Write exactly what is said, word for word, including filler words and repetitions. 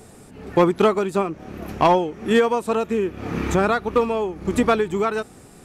पवित्र करिछन। आउ ई अवसर थी छहरा कुटुंब कुचिपाली जुगार